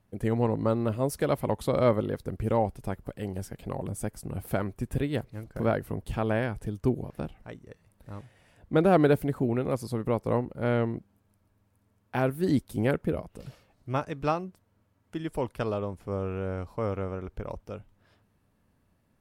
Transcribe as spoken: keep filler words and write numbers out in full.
ingenting om honom, men han ska i alla fall också ha överlevt en piratattack på Engelska kanalen sextonhundrafemtiotre okay. på väg från Calais till Dover. Aj, aj. Ja. Men det här med definitionen, alltså som vi pratar om, um, är vikingar pirater? Men ibland vill ju folk kalla dem för uh, sjörövare eller pirater.